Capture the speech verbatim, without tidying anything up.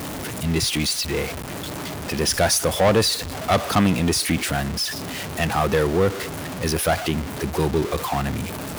Industries Today to discuss the hottest upcoming industry trends and how their work is affecting the global economy.